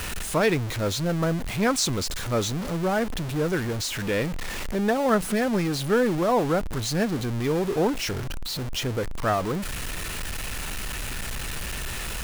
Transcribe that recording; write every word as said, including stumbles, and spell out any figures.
fighting cousin and my handsomest cousin arrived together yesterday, and now our family is very well represented in the old orchard," said Chebec proudly.